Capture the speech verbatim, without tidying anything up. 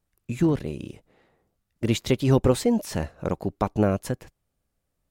Jurij. Když třetího prosince roku patnáct set